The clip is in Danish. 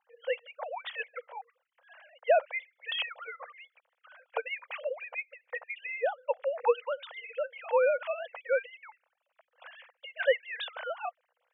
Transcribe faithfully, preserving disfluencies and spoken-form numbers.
et rigtig gode eksempler på. Jeg er vild med cirkulærøkonomi, for det er utrolig vigtigt, at vi lærer at bruge vores materialer i højere grad, end vi gør lige nu. De tre virksomheder har